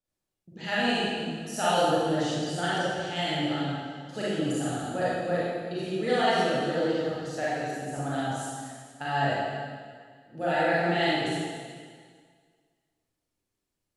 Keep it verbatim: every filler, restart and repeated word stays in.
Having solid relationship does not depend on clicking with someone. What what if you realize you have really different perspectives than someone else, uh, what I recommend is